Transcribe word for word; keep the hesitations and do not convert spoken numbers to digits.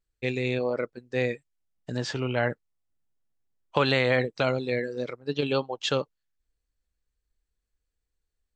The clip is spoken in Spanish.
tele o de repente en el celular. O leer, claro, leer. De repente yo leo mucho.